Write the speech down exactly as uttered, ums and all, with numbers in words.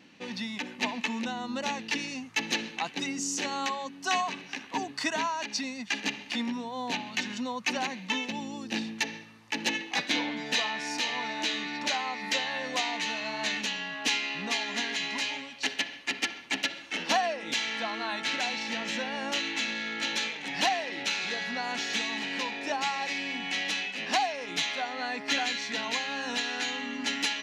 Ľudí vonku na mraky a ty sa o to ukrátiš, kým môžeš, no tak buď. A to iba svojej pravej ľavej nohe buď. Hej, tá najkrajšia zem, hej, je v našom chotári, hej, tá najkrajšia len